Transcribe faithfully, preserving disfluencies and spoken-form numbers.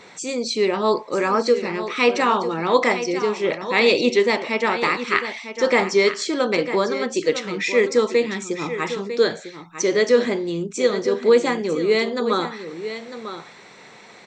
进去，然后然后就反正拍照嘛，然后感觉就是反正也一直在拍照打卡，就感觉去了美国那么几个城市，就非常喜欢华盛顿，觉得就很宁静，就不会像纽约那么